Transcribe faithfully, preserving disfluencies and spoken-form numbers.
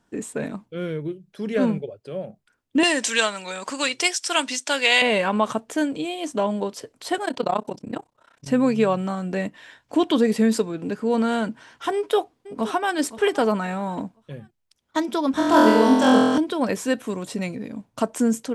있어요. 예, 그 둘이 하는 응. 거 맞죠? 네, 둘이 하는 거예요. 그거 이 텍스트랑 비슷하게 아마 같은 이엔이에서 나온 거 최, 최근에 또 나왔거든요. 제목이 기억 안 음, 나는데 그것도 되게 재밌어 보이던데 그거는 한쪽 그 화면을 스플릿 하잖아요. 예. 한쪽은 판타지고 한쪽은 에스에프로 진행이 돼요. 같은 스토리.